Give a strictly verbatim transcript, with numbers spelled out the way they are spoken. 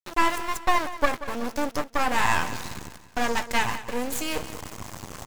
es más para el cuerpo, no tanto para, para la cara, pero en sí